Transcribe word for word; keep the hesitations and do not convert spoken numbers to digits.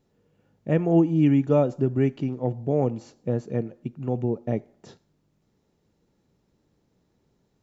M O E regards the breaking of bonds as an ignoble act